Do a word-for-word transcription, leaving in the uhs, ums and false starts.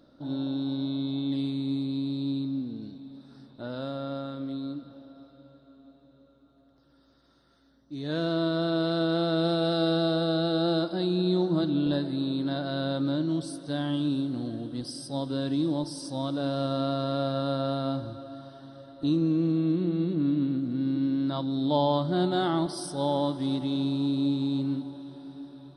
آمين. يا أيها الذين آمنوا استعينوا بالصبر والصلاة إن الله مع الصابرين.